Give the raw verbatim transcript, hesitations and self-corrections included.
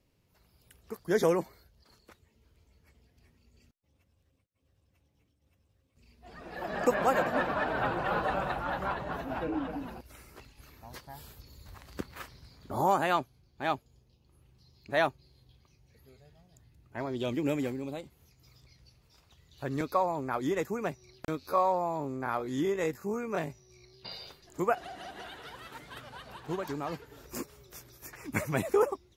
Cực dễ sợ luôn. Cực quá trời. Đó, thấy không? Thấy không? Thấy không? Thấy mày dòm chút nữa, bây giờ mới thấy. Hình như có con nào ý đây thúi mày. Hình như có con nào ý đây thúi mày. Thúi quá. Thúi quá chịu nổi luôn. Mày, mày thúi không?